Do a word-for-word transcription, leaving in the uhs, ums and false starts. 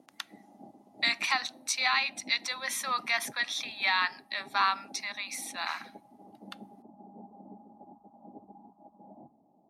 Y Celtiaid, y Dywysoges Gwenllian, y fam Teresa.